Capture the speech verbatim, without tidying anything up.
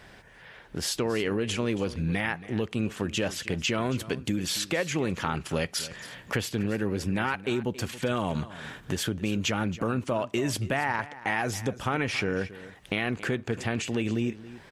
The story originally was Matt looking for Jessica Jones, but due to scheduling conflicts, Krysten Ritter was not able to film. This would mean Jon Bernthal is back as the Punisher and could potentially lead